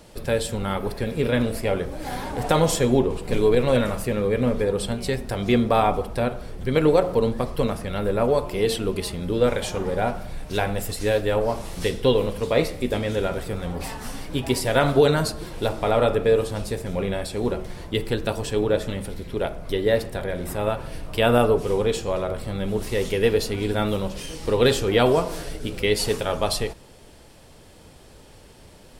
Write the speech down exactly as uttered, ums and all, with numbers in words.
Esta es una cuestión irrenunciable. Estamos seguros que el Gobierno de la Nación, el Gobierno de Pedro Sánchez, también va a apostar, en primer lugar, por un Pacto Nacional del Agua, que es lo que sin duda resolverá las necesidades de agua de todo nuestro país y también de la región de Murcia. Y que se harán buenas las palabras de Pedro Sánchez en Molina de Segura. Y es que el Tajo Segura es una infraestructura que ya está realizada, que ha dado progreso a la región de Murcia y que debe seguir dándonos progreso y agua, y que ese trasvase